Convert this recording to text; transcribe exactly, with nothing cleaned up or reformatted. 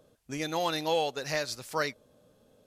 the anointing oil that has the fragrance.